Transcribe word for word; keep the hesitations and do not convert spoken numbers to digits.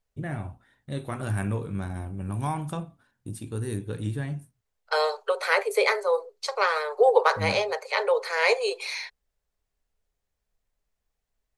nào cái quán ở Hà Nội mà mà nó ngon không thì chị có thể gợi ý cho anh. Ờ, đồ Thái thì dễ ăn rồi, chắc là gu của bạn gái Dạ. em là thích ăn đồ Thái thì